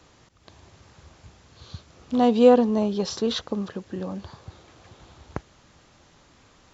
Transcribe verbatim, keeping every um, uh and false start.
наверное я слишком влюблен